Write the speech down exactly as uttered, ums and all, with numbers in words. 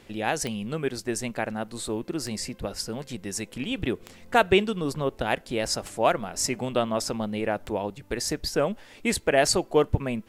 aliás, em inúmeros desencarnados outros em situação de desequilíbrio, cabendo-nos notar que essa forma, segundo a nossa maneira atual de percepção, expressa o corpo mental